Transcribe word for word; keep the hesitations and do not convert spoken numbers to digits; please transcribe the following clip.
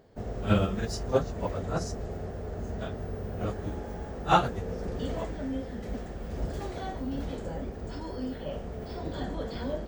Euh, même si toi, tu ne prends pas de masse, alors que A est